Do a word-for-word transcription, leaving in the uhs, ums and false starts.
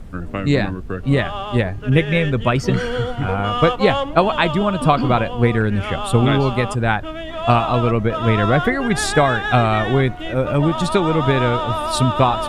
Or if I yeah. remember correctly. Yeah, yeah. Nicknamed the Bison. Uh, but yeah, I, I do want to talk about it later in the show. So we nice. will get to that uh, a little bit later. But I figured we'd start uh, with, uh, with just a little bit of, of some thoughts